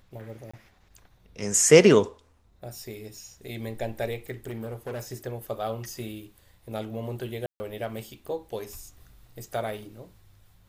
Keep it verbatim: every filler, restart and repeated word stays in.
la verdad. ¿En serio? Así es. Y me encantaría que el primero fuera System of a Down. Si en algún momento llegan a venir a México, pues estar ahí, ¿no?